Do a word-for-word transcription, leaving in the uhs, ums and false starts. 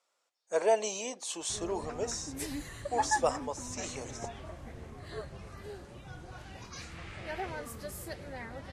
Rran-iyi-d s usrugmes ur tfehmeḍ tigert. The other one's just sitting there.